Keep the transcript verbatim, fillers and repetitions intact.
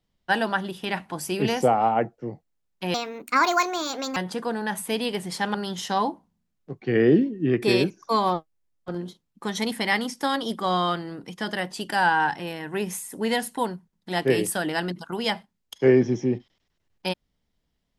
lo más ligeras posibles. Exacto. Em, ahora igual me, me enganché con una serie que se llama Morning Show, Ok, ¿y de qué que es es? con, con, con Jennifer Aniston y con esta otra chica, eh, Reese Witherspoon, la que Sí, hizo Legalmente Rubia. sí, sí, sí.